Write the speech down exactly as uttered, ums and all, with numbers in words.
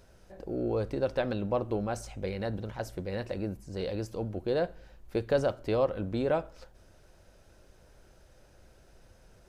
وتقدر تعمل برضو مسح بيانات بدون حذف بيانات لاجهزه زي اجهزه اوبو كده في كذا اختيار البيرة.